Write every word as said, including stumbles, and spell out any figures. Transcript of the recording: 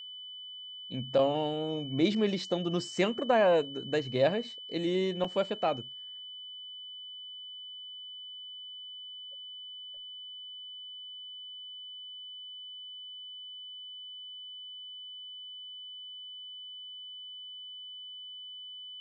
Então, mesmo ele estando no centro da- das guerras, ele não foi afetado.